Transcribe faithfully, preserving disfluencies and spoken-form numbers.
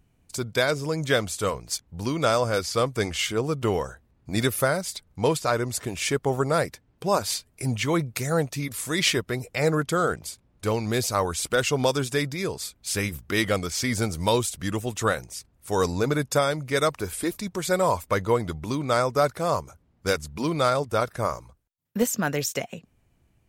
To dazzling gemstones, Blue Nile has something she'll adore. Need it fast? Most items can ship overnight. Plus, enjoy guaranteed free shipping and returns. Don't miss our special Mother's Day deals. Save big on the season's most beautiful trends. For a limited time, get up to fifty percent off by going to Blue Nile dot com. That's Blue Nile dot com. This Mother's Day,